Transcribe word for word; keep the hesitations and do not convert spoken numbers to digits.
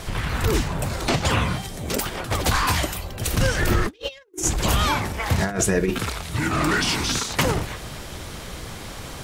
That's heavy. Delicious.